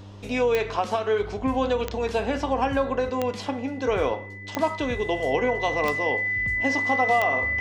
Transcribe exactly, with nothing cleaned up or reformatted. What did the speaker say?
비디오의 가사를 구글 번역을 통해서 해석을 하려고 해도 참 힘들어요. 철학적이고 너무 어려운 가사라서 해석하다가